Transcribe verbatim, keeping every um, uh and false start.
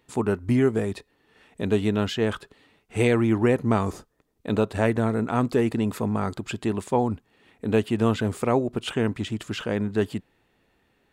voor dat bier weet. En dat je dan zegt Harry Redmouth. En dat hij daar een aantekening van maakt op zijn telefoon. En dat je dan zijn vrouw op het schermpje ziet verschijnen. Dat je